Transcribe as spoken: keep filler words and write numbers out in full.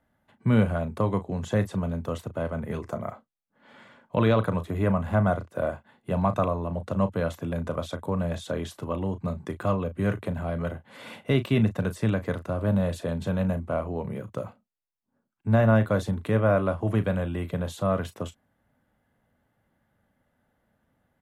myöhään toukokuun seitsemännentoista päivän iltana. Oli alkanut jo hieman hämärtää ja matalalla, mutta nopeasti lentävässä koneessa istuva luutnantti Kalle Björkenheimer ei kiinnittänyt sillä kertaa veneeseen sen enempää huomiota. Näin aikaisin keväällä huviveneliikenne saaristossa